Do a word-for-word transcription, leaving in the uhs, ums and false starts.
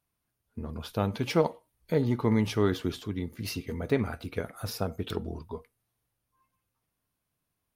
Nonostante ciò, egli cominciò i suoi studi in fisica e matematica a San Pietroburgo.